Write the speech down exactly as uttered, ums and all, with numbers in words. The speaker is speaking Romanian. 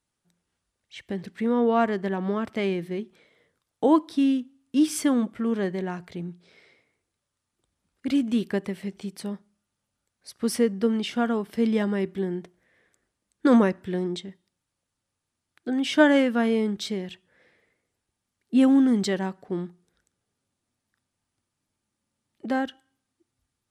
Și pentru prima oară de la moartea Evei, ochii îi se umplură de lacrimi. Ridică-te, fetițo, spuse domnișoara Ofelia mai blând. Nu mai plânge. Domnișoara Eva e în cer. E un înger acum. Dar